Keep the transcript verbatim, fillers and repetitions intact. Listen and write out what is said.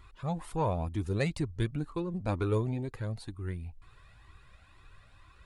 How far do the later biblical and Babylonian accounts agree?